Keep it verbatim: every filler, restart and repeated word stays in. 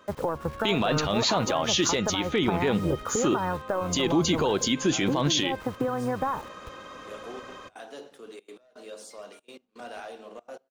并完成上缴视线及费用任务。四、解读机构及咨询方式。